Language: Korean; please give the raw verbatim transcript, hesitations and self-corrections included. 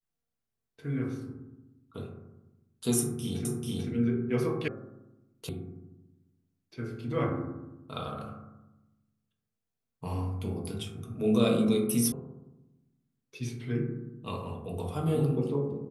틀렸어. 그래. 제습기, 지금, 습기, 지금 이제 여섯 개. 기. 제습기도 아니야. 아, 어, 또 어떤 친구? 뭔가 이거 디스, 디스플레이? 어, 어, 뭔가 화면, 그것도